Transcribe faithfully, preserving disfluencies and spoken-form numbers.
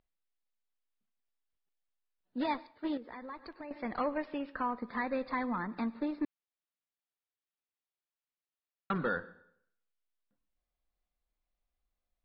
Yes, please. I'd like to place an overseas call to Taipei, Taiwan, and please... Number.